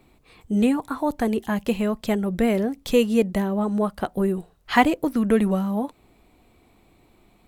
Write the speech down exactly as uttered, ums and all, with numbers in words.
nĩo ahotani a kĩheo kĩa Nobel kĩgiĩ ndawa mwaka ũyũ. Harĩ ũthundũri wao,